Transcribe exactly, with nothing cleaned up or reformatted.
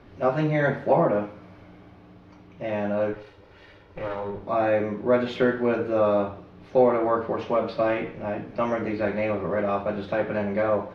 Nothing here in Florida. And I've, you know, I'm registered with the Florida Workforce website, and I, a number of these I can name it right off. I just type it in and go.